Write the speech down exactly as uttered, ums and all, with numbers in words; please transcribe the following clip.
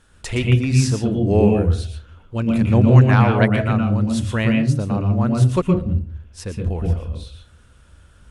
Take these civil wars. One can no more now reckon on one's friends than on one's footmen, said Porthos.